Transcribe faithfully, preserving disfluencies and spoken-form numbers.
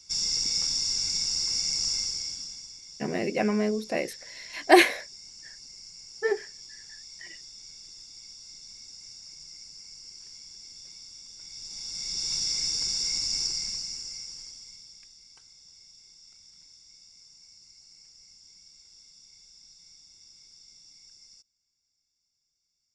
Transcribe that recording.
No me, ya no me gusta eso.